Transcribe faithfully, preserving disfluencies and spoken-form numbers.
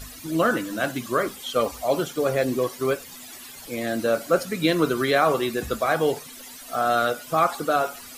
learning, and that'd be great. So I'll just go ahead and go through it. And uh, let's begin with the reality that the Bible uh, talks about